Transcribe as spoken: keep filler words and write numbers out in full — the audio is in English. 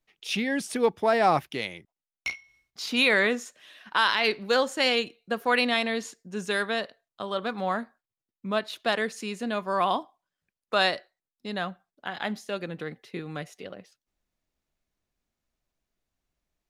Cheers to a playoff game. Cheers. Uh, I will say the 49ers deserve it a little bit more. Much better season overall. But, you know, I- I'm still going to drink to my Steelers.